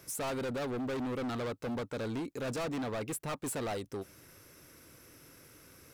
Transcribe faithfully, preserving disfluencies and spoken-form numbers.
ಸಾವಿರದ ಒಂಬೈನೂರ ನಲವತ್ತೊಂಬತ್ತರಲ್ಲಿ ರಜಾದಿನವಾಗಿ ಸ್ಥಾಪಿಸಲಾಯಿತು.